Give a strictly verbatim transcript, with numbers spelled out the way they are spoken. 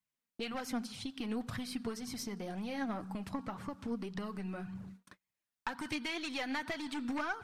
les lois scientifiques et nos présupposés sur ces dernières qu'on prend parfois pour des dogmes. À côté d'elle, il y a Nathalie Dubois,